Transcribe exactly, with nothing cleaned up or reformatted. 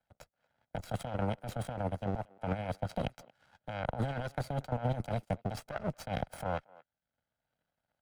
att socialrådet i botten är ganska stort. Och hur det ska se ut har man inte riktigt bestämt sig för